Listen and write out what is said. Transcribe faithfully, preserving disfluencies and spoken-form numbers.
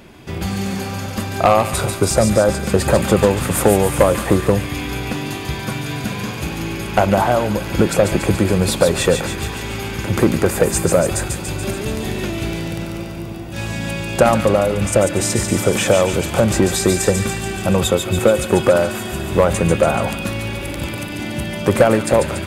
Aft, the sunbed is comfortable for four or five people. And the helm looks like it could be from a spaceship. Completely befits the boat. Down below, inside the sixty foot shell, there's plenty of seating and also a convertible berth right in the bow. The galley top